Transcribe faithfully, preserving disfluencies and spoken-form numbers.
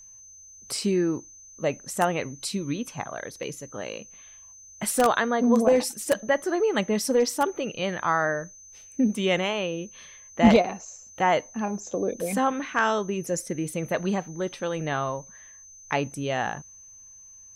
to like selling it to retailers basically. So I'm like, well, what? there's so that's what I mean. Like there's so there's something in our D N A that yes, that absolutely somehow leads us to these things that we have literally no idea.